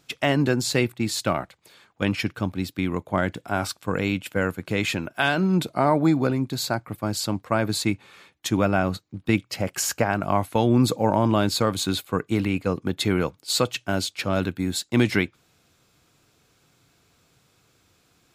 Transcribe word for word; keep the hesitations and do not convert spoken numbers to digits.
end and safety start? When should companies be required to ask for age verification? And are we willing to sacrifice some privacy to allow big tech scan our phones or online services for illegal material, such as child abuse imagery?